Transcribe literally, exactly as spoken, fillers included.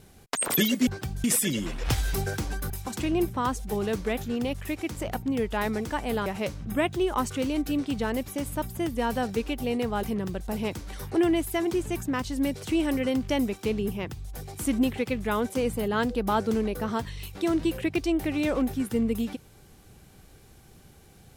B B C. Australian fast bowler Brett Lee ने cricket से अपनी रिटायरमेंट का ऐलान किया है। ब्रेट ली ऑस्ट्रेलियन टीम की जानिब से सबसे ज्यादा विकेट लेने वाले नंबर पर हैं। उन्होंने छिहत्तर मैचेस में तीन सौ दस विकेटें ली हैं। सिडनी क्रिकेट ग्राउंड से इस ऐलान के बाद उन्होंने कहा कि उनकी क्रिकेटिंग करियर उनकी जिंदगी की